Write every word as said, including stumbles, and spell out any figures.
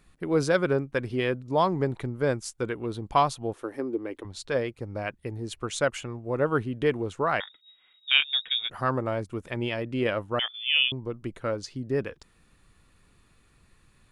It was evident that he had long been convinced that it was impossible for him to make a mistake, and that, in his perception, whatever he did was right. It harmonized with any idea of right, but because he did it.